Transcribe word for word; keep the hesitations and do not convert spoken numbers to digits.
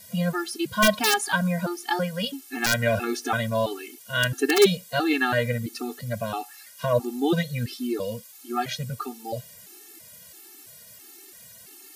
University Podcast. I'm your host, Ellie Lee. And I'm your host, Danny Morley. And today, Ellie and I are going to be talking about how the more that you heal, you actually become more